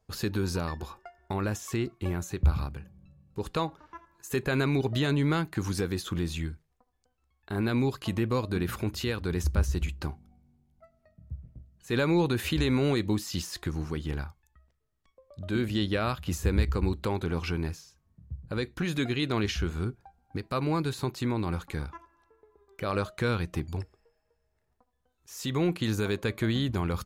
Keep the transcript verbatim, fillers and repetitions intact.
ces deux arbres, enlacés et inséparables. Pourtant, c'est un amour bien humain que vous avez sous les yeux. Un amour qui déborde les frontières de l'espace et du temps. C'est l'amour de Philémon et Baucis que vous voyez là. Deux vieillards qui s'aimaient comme au temps de leur jeunesse, avec plus de gris dans les cheveux, mais pas moins de sentiments dans leur cœur, car leur cœur était bon. Si bon qu'ils avaient accueilli dans leur